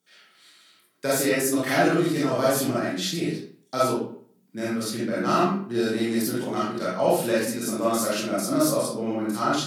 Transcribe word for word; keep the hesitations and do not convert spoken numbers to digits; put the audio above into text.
dass ja jetzt noch keiner wirklich genau weiß, wie man eigentlich steht. Also, nennen wir das Kind beim Namen, wir nehmen jetzt Mittwochnachmittag auf, vielleicht sieht es am Donnerstag schon ganz anders aus, aber momentan